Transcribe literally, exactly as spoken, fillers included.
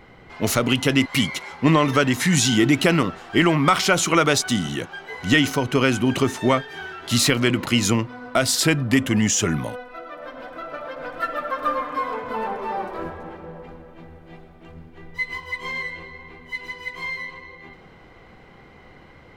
On fabriqua des piques, on enleva des fusils et des canons, et l'on marcha sur la Bastille, vieille forteresse d'autrefois qui servait de prison à sept détenus seulement.